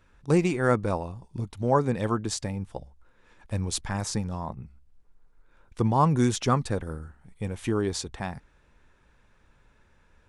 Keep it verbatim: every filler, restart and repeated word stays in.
Lady Arabella looked more than ever disdainful, and was passing on. The mongoose jumped at her in a furious attack.